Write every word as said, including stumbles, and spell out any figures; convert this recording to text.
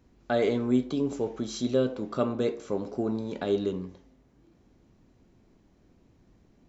I Am waiting For Priscila to Come Back from Coney Island